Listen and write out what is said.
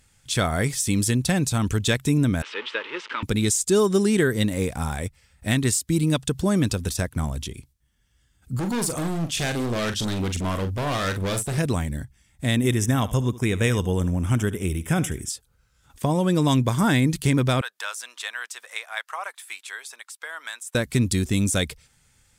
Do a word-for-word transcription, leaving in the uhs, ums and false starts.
Chai seems intent on projecting the message that his company is still the leader in A I and is speeding up deployment of the technology. Google's own chatty large language model Bard was the headliner, and it is now publicly available in one hundred eighty countries. Following along behind came about a dozen generative A I product features and experiments that can do things like